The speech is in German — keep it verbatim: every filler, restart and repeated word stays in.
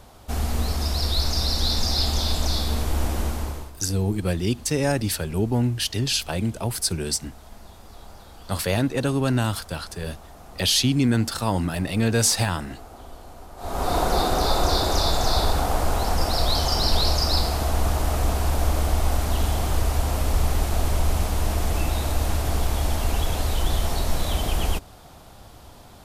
So überlegte er, die Verlobung stillschweigend aufzulösen. Noch während er darüber nachdachte, erschien ihm im Traum ein Engel des Herrn.